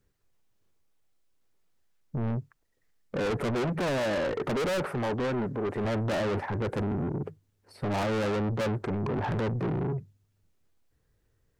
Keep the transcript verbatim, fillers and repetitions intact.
مم. آه، طب انت طب ايه رأيك في موضوع البروتينات بقى والحاجات الصناعية والبلكنج والحاجات دي؟